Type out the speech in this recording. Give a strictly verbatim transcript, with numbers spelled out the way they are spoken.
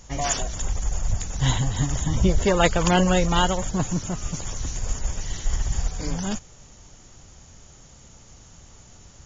Model. You feel like a runway model? Mm-hmm.